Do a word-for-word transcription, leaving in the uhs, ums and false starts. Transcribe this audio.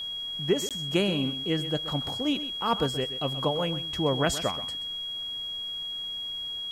This game is the complete opposite of going to a restaurant.